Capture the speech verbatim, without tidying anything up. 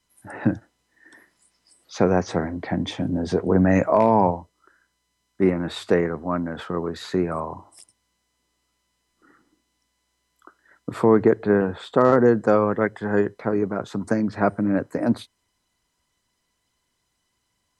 So that's our intention, is that we may all be in a state of oneness where we see all. Before we get to started, though, I'd like to tell you about some things happening at the Institute.